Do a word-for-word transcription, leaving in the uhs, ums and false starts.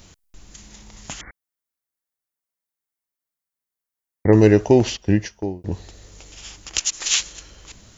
Про моряков с Крючковым.